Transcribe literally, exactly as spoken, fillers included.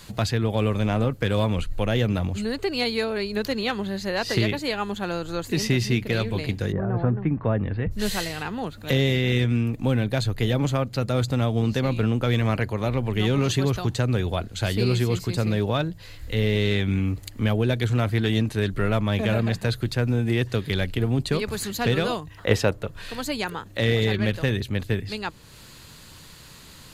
Pasé luego al ordenador, pero vamos, por ahí andamos. No tenía yo y no teníamos ese dato, sí. Ya casi llegamos a los doscientos. Sí, sí, increíble. Queda poquito ya, bueno, son bueno. cinco años, ¿eh? Nos alegramos, claro. Eh, bueno, el caso, que ya hemos tratado esto en algún tema, sí. Pero nunca viene mal recordarlo, porque no, yo por lo supuesto. sigo escuchando igual, o sea, sí, yo lo sigo sí, escuchando sí, sí. igual. Eh, mi abuela, que es una fiel oyente del programa y que ahora me está escuchando en directo, que la quiero mucho. Oye, pues un saludo. Pero, exacto. ¿Cómo se llama? Eh, Mercedes, Mercedes. Venga.